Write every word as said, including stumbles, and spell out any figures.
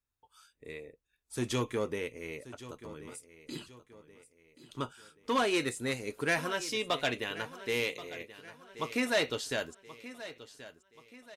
えーそういう状況で、えー、あったと思います。まあ、とはいえですね、暗い話ばかりではなくて、えー、まあ、経済としてはですね、経済としてはですね、